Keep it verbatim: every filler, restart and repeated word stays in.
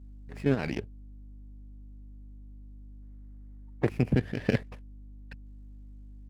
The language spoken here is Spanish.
Diccionario.